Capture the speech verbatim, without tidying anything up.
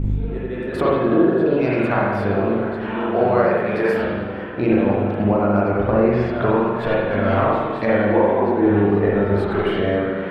So anytime soon, or if you just, you know, want another place, go check them out. And what we'll do in the description